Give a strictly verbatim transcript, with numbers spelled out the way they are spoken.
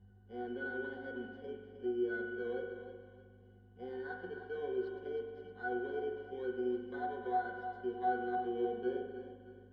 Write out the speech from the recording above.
and then I went ahead and taped the uh, fillet. And after the fillet was taped, I waited for the fiberglass to harden up a little bit.